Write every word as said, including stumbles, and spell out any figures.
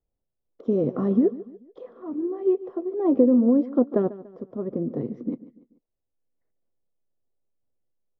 けあ、ユッケはあんまり食べないけども、美味しかったらちょっと食べてみたいですね。